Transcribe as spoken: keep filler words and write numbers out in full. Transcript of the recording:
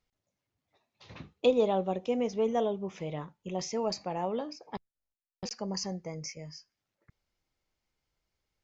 Ell era el barquer més vell de l'Albufera, i les seues paraules eren valides com a sentències.